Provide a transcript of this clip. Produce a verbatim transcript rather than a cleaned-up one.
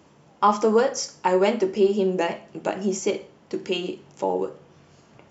afterwards I went to pay him back but he said to pay forward